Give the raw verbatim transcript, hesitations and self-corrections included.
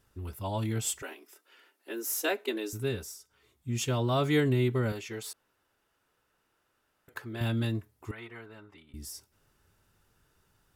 with all your strength. And second is this, you shall love your neighbor as yourself. Commandment greater than these.